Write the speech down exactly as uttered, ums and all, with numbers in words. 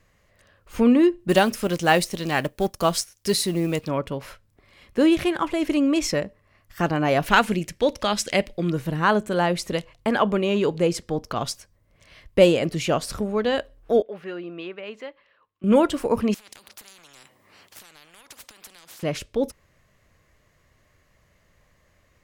Voor nu bedankt voor het luisteren naar de podcast Tussen Nu met Noordhoff. Wil je geen aflevering missen? Ga dan naar jouw favoriete podcast-app om de verhalen te luisteren en abonneer je op deze podcast. Ben je enthousiast geworden of wil je meer weten? Noordhoff organiseert ook trainingen. Ga naar noordhoff punt n l slash podcast.